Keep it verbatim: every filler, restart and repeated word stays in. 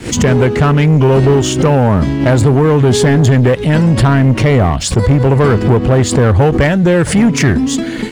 and the coming global storm. As the world descends into end-time chaos, the people of Earth will place their hope and their futures